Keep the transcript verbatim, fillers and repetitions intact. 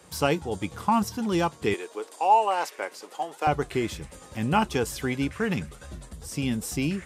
The site will be constantly updated with all aspects of home fabrication, and not just three D printing. C N C,